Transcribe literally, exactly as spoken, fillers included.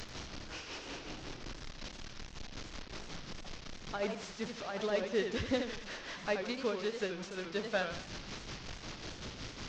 I'd, I'd like to, I'd be cautious in sort of defense.